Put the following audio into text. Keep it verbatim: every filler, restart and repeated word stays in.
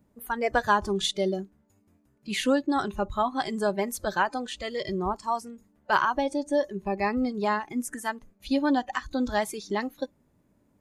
von der Beratungsstelle. Die Schuldner- und Verbraucherinsolvenzberatungsstelle in Nordhausen bearbeitete im vergangenen Jahr insgesamt vierhundertachtunddreißig langfristige